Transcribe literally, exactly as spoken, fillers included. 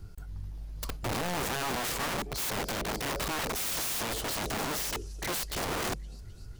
Rue Vert d'Enfant, cinquante-quatre, cent soixante-dix Custine